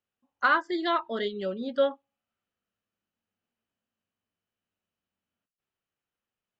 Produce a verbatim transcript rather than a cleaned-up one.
Africa o Regno Unito?